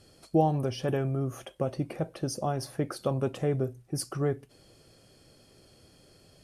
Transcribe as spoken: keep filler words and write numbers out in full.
Swarm the shadow moved, but he kept his eyes fixed on the table, his grip